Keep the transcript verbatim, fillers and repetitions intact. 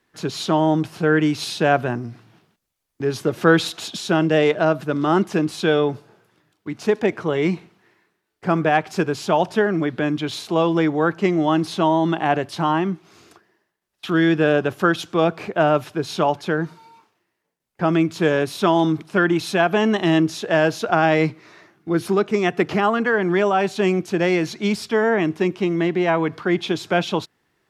to Psalm thirty-seven. It is the first Sunday of the month, and so we typically come back to the Psalter, and we've been just slowly working one psalm at a time through the, the first book of the Psalter, coming to Psalm thirty-seven, and as I was looking at the calendar and realizing today is Easter and thinking maybe I would preach a special